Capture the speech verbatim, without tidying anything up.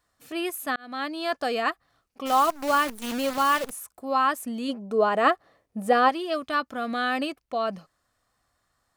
Referee सामान्यतया club वा जिम्मेवार स्क्वास लिगद्वारा जारी एउटा प्रमाणित पद हो।